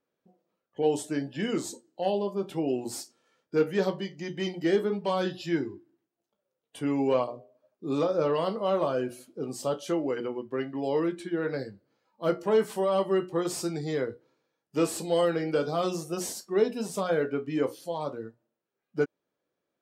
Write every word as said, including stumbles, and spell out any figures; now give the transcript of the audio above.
closely, use all of the tools that we have been given by you to uh, run our life in such a way that would bring glory to your name. I pray for every person here this morning that has this great desire to be a father,